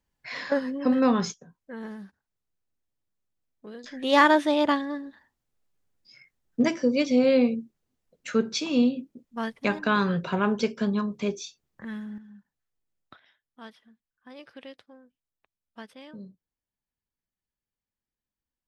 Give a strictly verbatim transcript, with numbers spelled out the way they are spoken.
현명하시다. 아. 네 알아서 해라. 근데 그게 제일 좋지. 맞아. 약간 바람직한 형태지. 아, 맞아. 아니, 그래도, 맞아요. 응.